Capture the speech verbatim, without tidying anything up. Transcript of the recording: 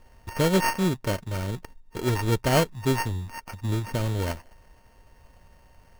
He fell asleep that night, but was without vision of Newtown West.